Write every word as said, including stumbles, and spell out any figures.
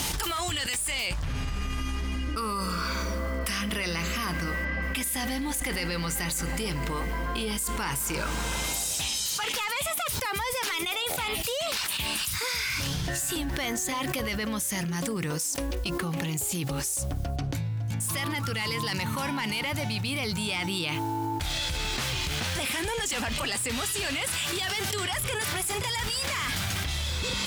como uno desee. Uh, tan relajado que sabemos que debemos dar su tiempo y espacio. Porque a veces actuamos de manera infantil, sin pensar que debemos ser maduros y comprensivos. Ser natural es la mejor manera de vivir el día a día, dejándonos llevar por las emociones y aventuras que nos presenta la vida.